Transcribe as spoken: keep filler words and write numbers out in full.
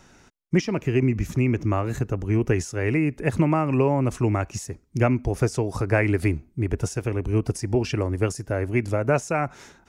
מי שמכירים מבפנים את מערכת הבריאות הישראלית, איך נאמר, לא נפלו מהכיסא. גם פרופסור חגי לוין, מבית הספר לבריאות הציבור של האוניברסיטה העברית והדסה,